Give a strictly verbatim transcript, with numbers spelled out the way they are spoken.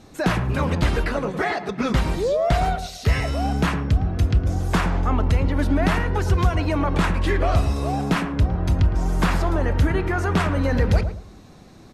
Known to give the color red the blues. Woo, shit. I'm a dangerous man with some money in my pocket. Keep up. So many pretty girls around me and they wait.